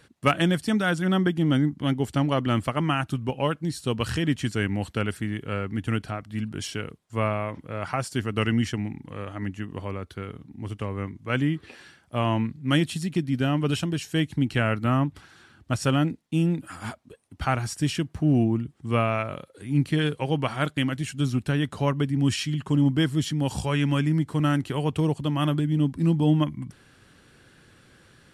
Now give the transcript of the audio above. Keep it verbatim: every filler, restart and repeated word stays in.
و ان اف تی هم در ضمن هم بگیم، من, من گفتم قبلا فقط محدود به آرت نیست، با خیلی چیزهای مختلفی میتونه تبدیل بشه و هستش و داره میشه همینجوری به حالت متداوم. ولی من یه چیزی که دیدم و داشتم بهش فکر میکردم، مثلا این پرستش پول و اینکه آقا به هر قیمتی شده زودتر یه کار بدیم و شیل کنیم و بفروشیم و خواهی مالی میکنن که آقا تو رو خدا منو ببین و اینو به اون